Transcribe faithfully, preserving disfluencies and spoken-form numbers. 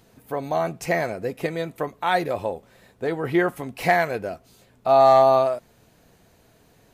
from Montana. They came in from Idaho. They were here from Canada. Uh,